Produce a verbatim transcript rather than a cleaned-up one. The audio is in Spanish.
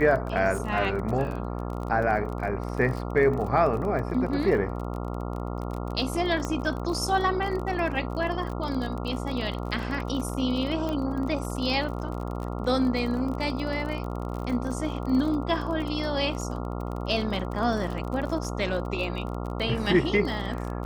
al, al, mo, a la, al césped mojado, ¿no? ¿A ese te uh-huh. refieres? Ese olorcito tú solamente lo recuerdas cuando empieza a llover. Ajá, y si vives en un desierto donde nunca llueve, entonces nunca has olido eso. El mercado de recuerdos te lo tiene. ¿Te imaginas?